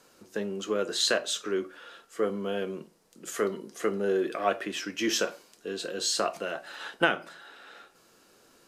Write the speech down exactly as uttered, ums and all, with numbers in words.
things where the set screw from um, from from the eyepiece reducer is, is sat there. Now